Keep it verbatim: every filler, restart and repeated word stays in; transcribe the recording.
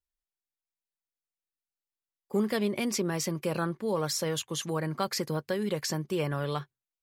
Kun kävin ensimmäisen kerran Puolassa joskus vuoden kaksituhattayhdeksän tienoilla,